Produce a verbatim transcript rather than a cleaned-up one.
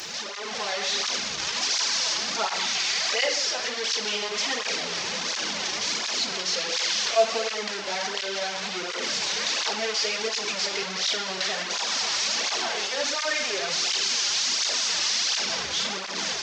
Um, this, I think this should be an antenna. So this is, I'll put it in the back of the uh, computer. I'm going to save this in case I get an external antenna. Alright, here's the radio.